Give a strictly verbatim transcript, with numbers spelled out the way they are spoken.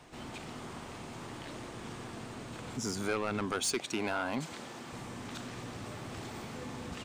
This is villa number sixty-nine.